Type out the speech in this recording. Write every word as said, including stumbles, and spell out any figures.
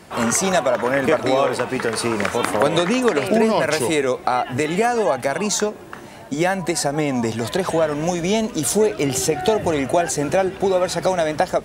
Encina para poner el ¿Qué partido. Jugadores a Pito Encina, por favor. Cuando digo los tres me refiero a Delgado, a Carrizo y antes a Méndez. Los tres jugaron muy bien y fue el sector por el cual Central pudo haber sacado una ventaja